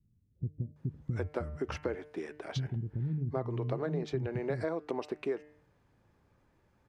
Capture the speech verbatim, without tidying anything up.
että yksi perhe tietää sen. Mä kun tuota menin sinne, niin ne ehdottomasti